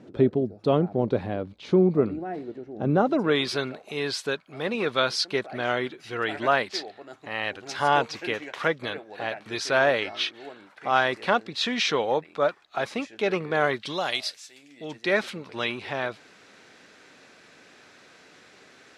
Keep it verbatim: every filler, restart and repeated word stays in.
People don't want to have children. Another reason is that many of us get married very late, and it's hard to get pregnant at this age. I can't be too sure, but I think getting married late will definitely have